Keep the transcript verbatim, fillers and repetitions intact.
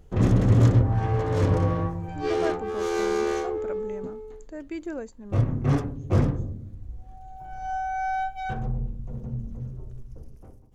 Давай поболтаем. В чем проблема? Ты обиделась на меня?